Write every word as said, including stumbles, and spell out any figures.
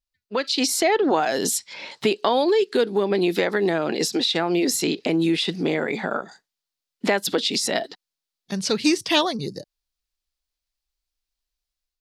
what she said was, the only good woman you've ever known is Michelle Musey, and you should marry her. That's what she said. And so he's telling you this.